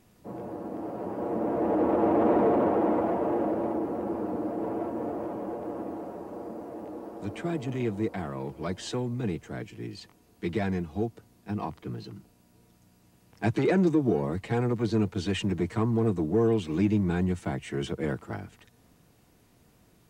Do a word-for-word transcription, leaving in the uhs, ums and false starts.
The tragedy of the Arrow, like so many tragedies, began in hope and optimism. At the end of the war, Canada was in a position to become one of the world's leading manufacturers of aircraft.